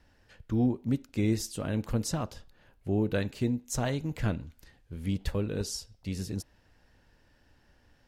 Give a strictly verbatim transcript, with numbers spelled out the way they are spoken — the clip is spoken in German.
du mitgehst zu einem Konzert, wo dein Kind zeigen kann, wie toll es dieses Instrument